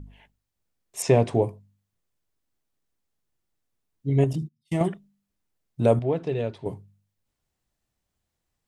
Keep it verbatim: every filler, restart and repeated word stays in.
C'est à toi. Il m'a dit, tiens, la boîte, elle est à toi.